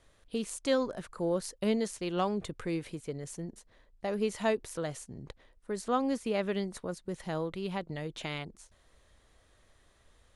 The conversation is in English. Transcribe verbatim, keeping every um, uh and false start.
He still, of course, earnestly longed to prove his innocence, though his hopes lessened, for as long as the evidence was withheld he had no chance.